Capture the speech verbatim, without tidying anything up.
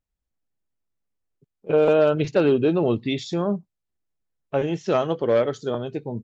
Eh, mi sta deludendo moltissimo. All'inizio dell'anno però ero estremamente con-